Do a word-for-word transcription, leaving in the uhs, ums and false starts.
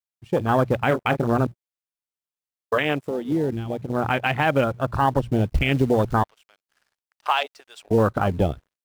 shit, now I can I, I can run a brand for a year. Now I can run. I, I have an accomplishment, a tangible accomplishment tied to this work I've done.